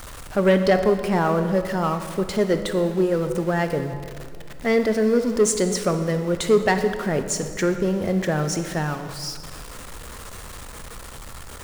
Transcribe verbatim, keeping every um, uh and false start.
A red-dappled cow and her calf were tethered to a wheel of the wagon, and at a little distance from them were two battered crates of drooping and drowsy fowls.